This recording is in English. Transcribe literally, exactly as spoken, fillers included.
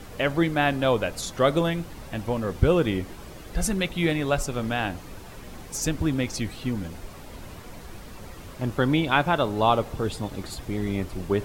every man know that struggling and vulnerability doesn't make you any less of a man. It simply makes you human. And for me, I've had a lot of personal experience with